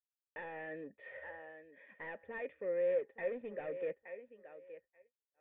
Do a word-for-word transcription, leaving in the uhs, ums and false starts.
and and I applied for it. I didn't think I'll get. I didn't think I'll get.